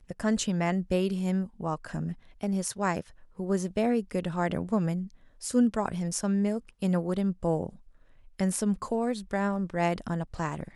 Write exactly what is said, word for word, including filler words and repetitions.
The countryman bade him welcome, and his wife, who was a very good-hearted woman, soon brought him some milk in a wooden bowl, and some coarse brown bread on a platter.